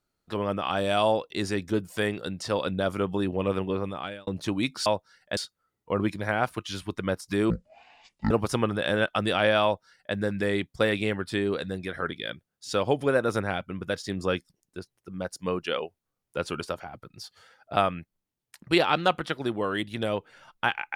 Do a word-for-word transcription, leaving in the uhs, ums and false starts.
going on the I L is a good thing until inevitably one of them goes on the I L in two weeks or a week and a half, which is what the Mets do. They don't put someone on the on the I L and then they play a game or two and then get hurt again. So hopefully that doesn't happen, but that seems like this, the Mets mojo, that sort of stuff happens. Um, but yeah, I'm not particularly worried. You know, I,